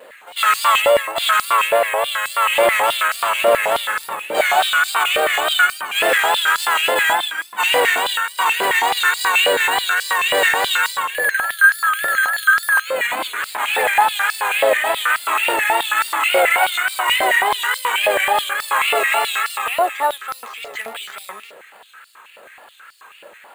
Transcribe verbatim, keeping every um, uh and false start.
Bell telephone system presents